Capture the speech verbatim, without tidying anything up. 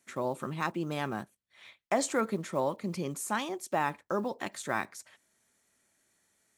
Control from Happy Mammoth. Estro Control contains science-backed herbal extracts